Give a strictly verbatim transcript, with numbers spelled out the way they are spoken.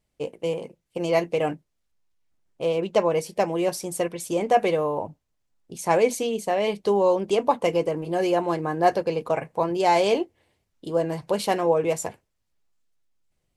eh, del general Perón. Eh, Evita, pobrecita, murió sin ser presidenta, pero Isabel sí, Isabel estuvo un tiempo hasta que terminó, digamos, el mandato que le correspondía a él, y bueno, después ya no volvió a ser.